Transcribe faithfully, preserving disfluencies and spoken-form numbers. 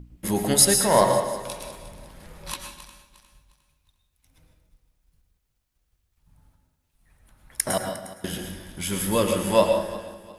Niveau conséquent, hein. Ah, je, je vois, je vois.